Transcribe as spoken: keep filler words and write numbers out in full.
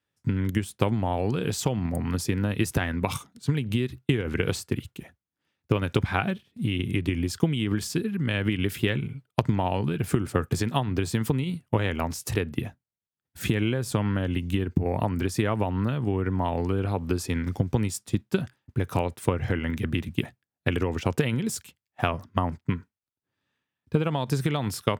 Gustav Mahler sommermånedene sine i Steinbach, som ligger i Øvre Østerrike. Det var nettopp her, i idylliske omgivelser med ville fjell, at Mahler fullførte sin andre symfoni og hele hans tredje. Fjellet som ligger på andre siden av vannet hvor Mahler hadde sin komponisthytte, ble kalt for Höllengebirge, eller oversatt til engelsk, Hell Mountain. Det dramatiske landskapet